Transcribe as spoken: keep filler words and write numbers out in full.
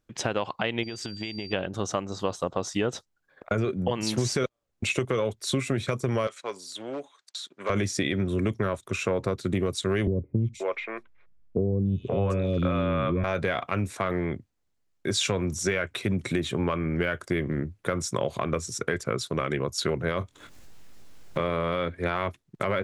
gibt es halt auch einiges weniger Interessantes, was da passiert. Also und ich muss ja ein Stück weit auch zustimmen. Ich hatte mal versucht, weil ich sie eben so lückenhaft geschaut hatte, die mal zu rewatchen. Und, und ähm, äh, der Anfang ist schon sehr kindlich und man merkt dem Ganzen auch an, dass es älter ist von der Animation her. Äh, ja, aber